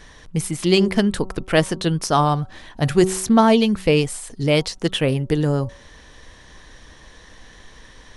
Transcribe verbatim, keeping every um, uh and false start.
Missus Lincoln took the President's arm and with smiling face led the train below.